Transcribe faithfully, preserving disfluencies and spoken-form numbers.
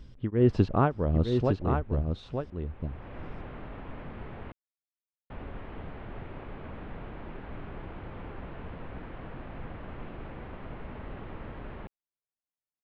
He raised his eyebrows he raised slightly. His eyebrows slightly at that.